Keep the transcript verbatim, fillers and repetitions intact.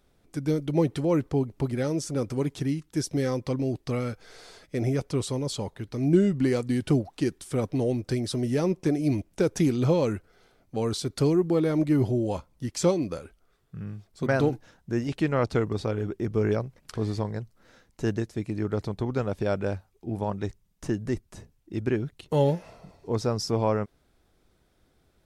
De, de har inte varit på, på gränsen, det har inte varit kritiskt med antal motorenheter och sådana saker, utan nu blev det ju tokigt för att någonting som egentligen inte tillhör vare sig turbo eller M G U H gick sönder. Mm. Så Men de... det gick ju några turbosar i, i början på säsongen tidigt, vilket gjorde att de tog den där fjärde ovanligt tidigt i bruk. Ja. Och sen så har de